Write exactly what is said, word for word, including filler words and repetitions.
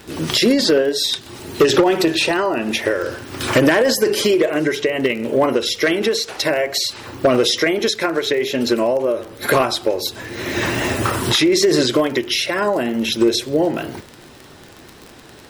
Jesus is going to challenge her. And that is the key to understanding one of the strangest texts, one of the strangest conversations in all the Gospels. Jesus is going to challenge this woman.